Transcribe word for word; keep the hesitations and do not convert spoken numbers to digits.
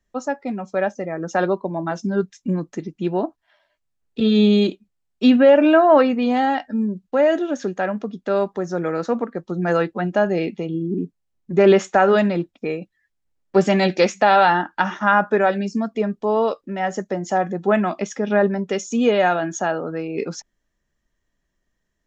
cosa que no fuera cereal, o sea, algo como más nut- nutritivo. Y, y verlo hoy día mm, puede resultar un poquito pues doloroso porque pues me doy cuenta de- del, del estado en el que pues en el que estaba, ajá, pero al mismo tiempo me hace pensar de, bueno, es que realmente sí he avanzado de, o sea,